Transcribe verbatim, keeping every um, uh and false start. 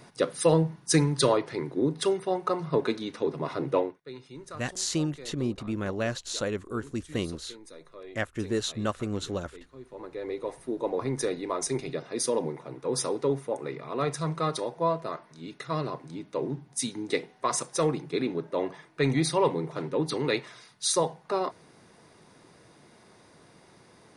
日方正在評估中方今後嘅意圖同埋行動，並譴責。That seemed to me to be my last sight of earthly things. After this, nothing was left. 地區訪問嘅美國副國務卿謝爾曼星期日喺所羅門群島首都霍尼亞拉參加咗瓜達爾卡納爾島戰役八十週年紀念活動，並與所羅門群島總理索加